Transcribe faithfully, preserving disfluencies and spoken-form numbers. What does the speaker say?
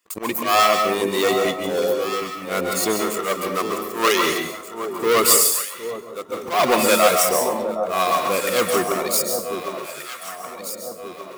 twenty-five in the A P poll, and the Sooners are up to number three. Of course, the, the problem that I saw, uh, that everybody saw,